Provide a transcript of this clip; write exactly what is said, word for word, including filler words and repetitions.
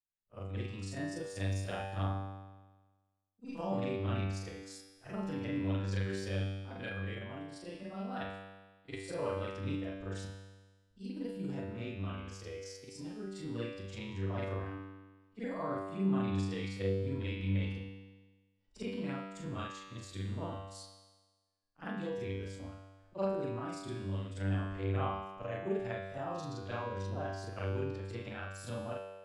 of making sense of sense dot com. We've all made money mistakes. I don't think anyone has ever said, I've never made a money mistake in my life. If so, I'd like to meet that person. Even if you have made money mistakes, it's never too late to change your life around. Here are a few money mistakes that you may be making. Taking out too much in student loans. I'm guilty of this one. Luckily, my student loans are now paid off, but I would have had thousands of dollars less if I wouldn't have taken out so much